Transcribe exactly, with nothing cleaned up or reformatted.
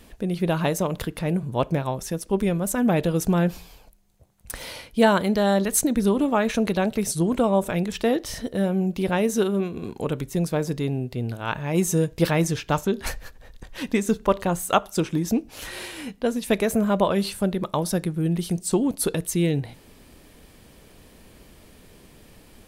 bin ich wieder heiser und kriege kein Wort mehr raus. Jetzt probieren wir es ein weiteres Mal. Ja, in der letzten Episode war ich schon gedanklich so darauf eingestellt, ähm, die Reise oder beziehungsweise den, den Reise, die Reisestaffel dieses Podcasts abzuschließen, dass ich vergessen habe, euch von dem außergewöhnlichen Zoo zu erzählen.